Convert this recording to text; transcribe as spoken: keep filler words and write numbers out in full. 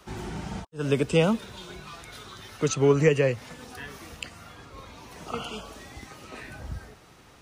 जल्दी कितने हैं कुछ बोल दिया जाए।